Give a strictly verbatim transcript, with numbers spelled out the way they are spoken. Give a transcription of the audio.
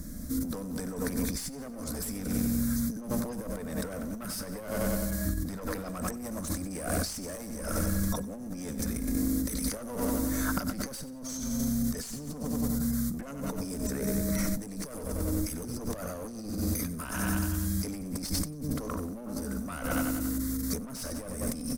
donde lo que quisiéramos decir no pueda penetrar más allá de lo que la materia nos diría si a ella, como un vientre delicado, aplicásemos desnudo, blanco vientre, delicado, el oído para oír el mar, el indistinto rumor del mar, que más allá de ahí